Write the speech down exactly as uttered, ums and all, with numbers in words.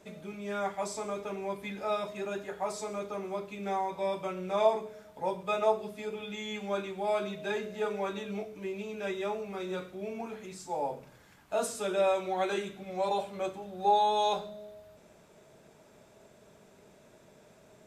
الدنيا حسنة وفي الآخرة حسنة وقنا عذاب النار ربنا اغفر لي ولوالدي وللمؤمنين يوم يقوم الحساب. السلام عليكم ورحمة الله.